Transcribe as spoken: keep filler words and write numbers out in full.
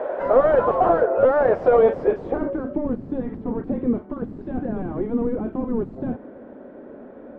Alright, alright, so it's, it's chapter four six, but we're taking the first step now, even though we, I thought we were step